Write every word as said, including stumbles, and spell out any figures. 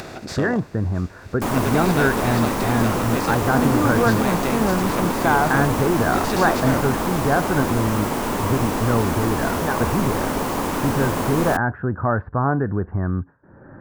experienced than him, but he's younger, and, and I got the impression, and Data, right, and so she definitely didn't know Data, no. but he did, because Data actually corresponded with him